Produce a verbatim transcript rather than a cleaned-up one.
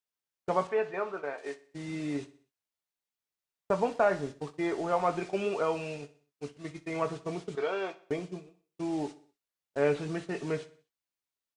acaba perdendo, né, esse, essa vantagem, porque o Real Madrid, como é um, um time que tem uma atenção muito grande, vende muito é, suas